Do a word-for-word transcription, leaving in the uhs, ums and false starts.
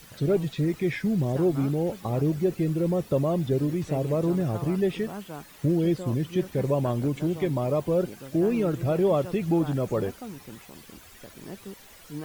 રજ છે કે શું મારો વીમો આરોગ્ય કેન્દ્રમાં તમામ જરૂરી સારવારોને આવરી લેશે? હું એ સુનિશ્ચિત કરવા માંગુ છું કે મારા પર કોઈ અણધાર્યો આર્થિક બોજ ન પડે.